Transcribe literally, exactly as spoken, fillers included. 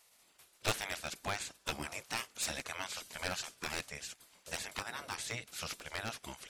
Doce años después, a Juanita se le queman sus primeros aretes, desencadenando así sus primeros conflictos.